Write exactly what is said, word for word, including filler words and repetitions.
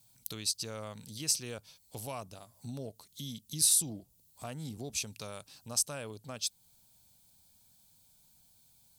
То есть, если ВАДА, МОК и ИСУ, они, в общем-то, настаивают на